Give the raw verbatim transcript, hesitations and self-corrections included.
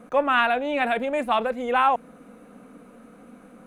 ก็มาแล้วนี่ไงเธอพี่ไม่ซ้อมสักทีเล่า